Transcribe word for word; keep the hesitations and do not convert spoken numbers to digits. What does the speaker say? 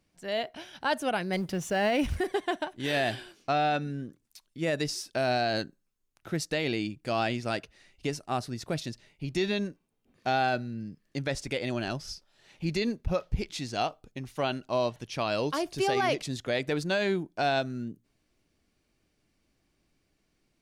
That's it. That's what I meant to say. yeah. Um, yeah, this uh, Chris Daly guy, he's like, he gets asked all these questions. He didn't um, investigate anyone else. He didn't put pictures up in front of the child I to say like... Nixon's Greg. There was no... Um,